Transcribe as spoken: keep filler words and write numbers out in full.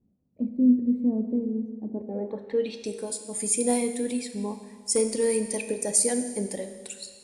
Esto incluye hoteles, apartamentos turísticos, oficinas de turismo, centro de interpretación, entre otros.